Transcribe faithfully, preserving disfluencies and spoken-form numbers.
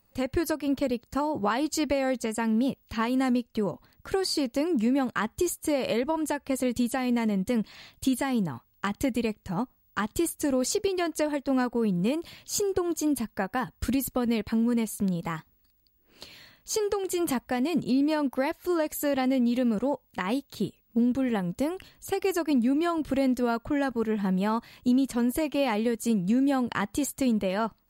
대표적인 캐릭터 와이지 베어 제작 및 다이나믹 듀오, 크러쉬 등 유명 아티스트의 앨범 자켓을 디자인하는 등 디자이너, 아트 디렉터, 아티스트로 십이 년째 활동하고 있는 신동진 작가가 브리즈번을 방문했습니다. 신동진 작가는 일명 그래플렉스라는 이름으로 나이키, 몽블랑 등 세계적인 유명 브랜드와 콜라보를 하며 이미 전 세계에 알려진 유명 아티스트인데요.